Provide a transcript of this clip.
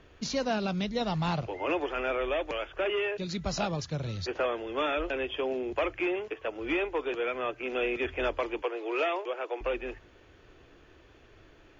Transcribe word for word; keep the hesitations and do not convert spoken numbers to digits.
de l'Ametlla de Mar. Pues bueno, pues han arreglado por las calles. ¿Qué les pasaba a los carrers? Estaban muy mal. Han hecho un parking, que está muy bien, porque el verano aquí no hay esquina parque por ningún lado. Vas a comprar y tienes